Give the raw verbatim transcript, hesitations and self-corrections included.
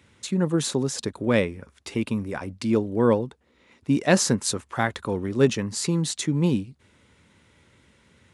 This universalistic way of taking the ideal world, the essence of practical religion, seems to me